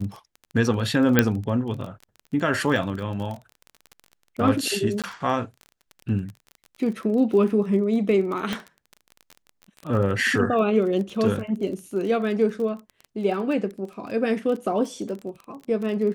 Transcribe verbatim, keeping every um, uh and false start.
没怎么现在没怎么关注它，应该是收养的流浪猫。然后其他，嗯，就宠物博主很容易被骂。呃，是。到晚有人挑三拣四，要不然就说粮喂的不好，要不然说早洗的不好，要不然就